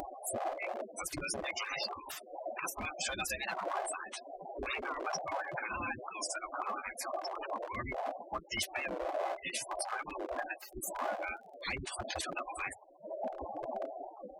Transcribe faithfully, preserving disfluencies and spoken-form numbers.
Sie müssen den gleich auf. Erstmal schön, dass ihr wieder dabei seid. Mein Name ist Florian Kahn aus der Lokalredaktion von Hamburg und ich bin, wie ich vor zwei Wochen in der letzten Folge, eigentlich von der Woche.